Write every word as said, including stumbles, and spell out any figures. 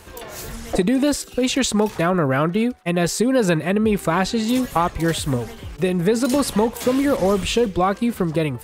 To do this, place your smoke down around you, and as soon as an enemy flashes you, pop your smoke. The invisible smoke from your orb should block you from getting